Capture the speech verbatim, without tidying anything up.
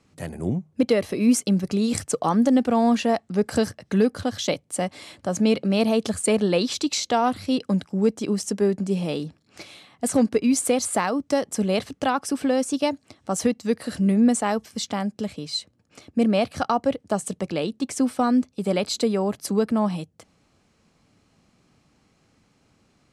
denen um? Wir dürfen uns im Vergleich zu anderen Branchen wirklich glücklich schätzen, dass wir mehrheitlich sehr leistungsstarke und gute Auszubildende haben. Es kommt bei uns sehr selten zu Lehrvertragsauflösungen, was heute wirklich nicht mehr selbstverständlich ist. Wir merken aber, dass der Begleitungsaufwand in den letzten Jahren zugenommen hat.